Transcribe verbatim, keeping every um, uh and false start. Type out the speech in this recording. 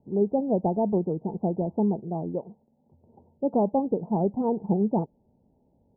美珍為大家報道詳細嘅新聞內容。一個邦迪海灘恐襲，